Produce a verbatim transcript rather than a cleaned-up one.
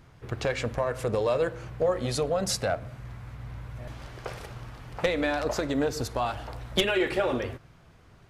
protection product for the leather, or use a one-step. Hey Matt, looks like you missed a spot. You know you're killing me.